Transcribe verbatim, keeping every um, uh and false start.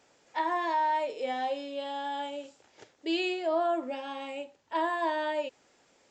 I, I, I, be alright. I